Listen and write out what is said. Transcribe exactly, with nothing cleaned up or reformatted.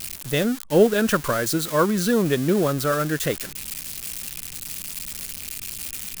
Then, old enterprises are resumed and new ones are undertaken.